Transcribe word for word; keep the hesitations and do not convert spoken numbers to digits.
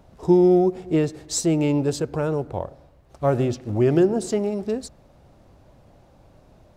Who is singing the soprano part? Are these women singing this?